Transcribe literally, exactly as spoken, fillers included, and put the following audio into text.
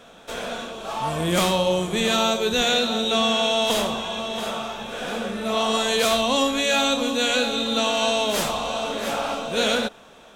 یا بی عبدالله